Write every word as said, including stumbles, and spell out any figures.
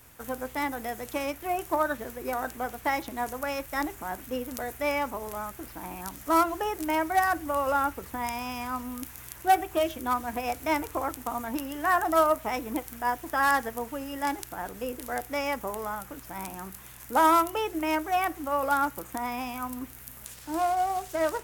For the standard of the cake, three quarters of the yard, by the fashion of the waist, and it's like the birthday of old Uncle Sam. Long will be the memory of old Uncle Sam. With a cushion on her head, and a cork upon her heel, and an old-fashioned hip about the size of a wheel, and it's that'll be the birthday of old Uncle Sam. Long be the memory of old Uncle Sam. Oh, there was